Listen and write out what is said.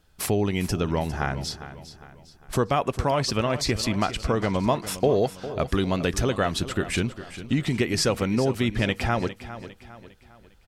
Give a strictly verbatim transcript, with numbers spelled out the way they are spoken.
falling into the wrong hands. For about the price of an I T F C match program a month or a Blue Monday Telegram subscription, you can get yourself a NordVPN account with